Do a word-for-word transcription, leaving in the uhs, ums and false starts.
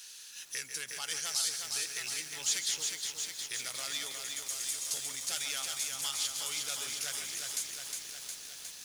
entre parejas del mismo sexo en la radio comunitaria más oída del Caribe.